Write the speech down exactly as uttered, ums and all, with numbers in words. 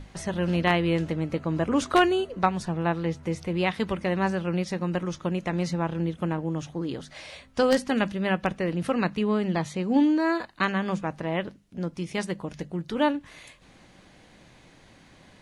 Se reunirá evidentemente con Berlusconi. Vamos a hablarles de este viaje porque además de reunirse con Berlusconi también se va a reunir con algunos judíos. Todo esto en la primera parte del informativo. En la segunda, Ana nos va a traer noticias de corte cultural.